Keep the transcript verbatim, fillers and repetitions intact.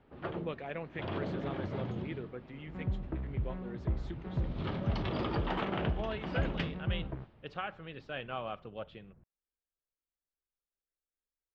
Look, I don't think Chris is on this level either, but do you think Jimmy Butler is a superstar? Well, he certainly, I mean, it's hard for me to say no after watching